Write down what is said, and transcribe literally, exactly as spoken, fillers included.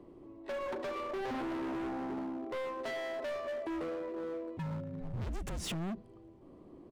Méditation